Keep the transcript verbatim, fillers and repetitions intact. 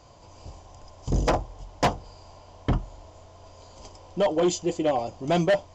Not waste anything on. Remember,